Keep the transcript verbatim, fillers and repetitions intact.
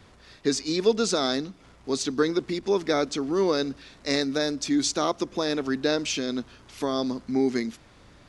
His evil design was to bring the people of God to ruin and then to stop the plan of redemption from moving.